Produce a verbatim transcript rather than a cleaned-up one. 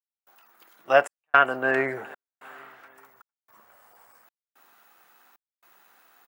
That's kind of new.